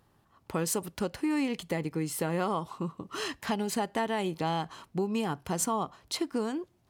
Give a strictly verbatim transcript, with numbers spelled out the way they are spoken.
벌써부터 토요일 기다리고 있어요. 간호사 딸아이가 몸이 아파서 최근